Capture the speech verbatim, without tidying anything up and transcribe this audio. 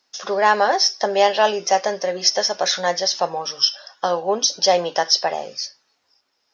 En els programes també han realitzat entrevistes a personatges famosos, alguns ja imitats per ells.